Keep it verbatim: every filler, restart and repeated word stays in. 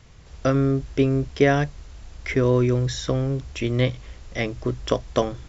Ng Bee Kia Giam Yean Song Gerald and Goh Chok Tong